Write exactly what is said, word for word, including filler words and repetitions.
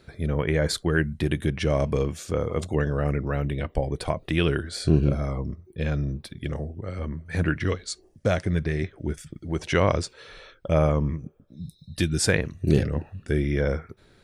you know, A I Squared did a good job of uh, of going around and rounding up all the top dealers. Mm-hmm. Um, and, you know, um, Hendrik Joyce back in the day with, with Jaws um, did the same. Yeah. You know, they, uh,